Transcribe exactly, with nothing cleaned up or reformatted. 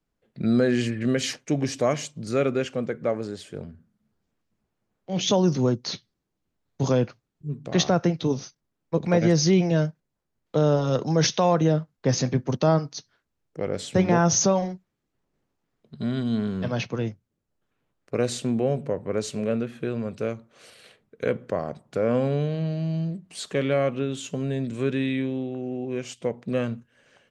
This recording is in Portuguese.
Mas, mas tu gostaste de zero a dez, quanto é que davas esse filme? Um sólido oito, porreiro. Porque Pá, está, tem tudo. Uma parece, comédiazinha, ah, uma história, que é sempre importante. parece-me Tem bom. a ação, é Hum, mais por aí. parece-me bom, pá, parece-me um grande filme até. Epá, então se calhar sou um menino de vario este Top Gun.